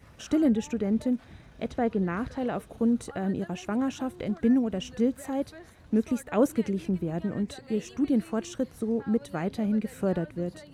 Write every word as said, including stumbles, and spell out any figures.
Stillende Studenten etwaige Nachteile aufgrund äh, ihrer Schwangerschaft, Entbindung oder Stillzeit möglichst ausgeglichen werden und ihr Studienfortschritt so mit weiterhin gefördert wird.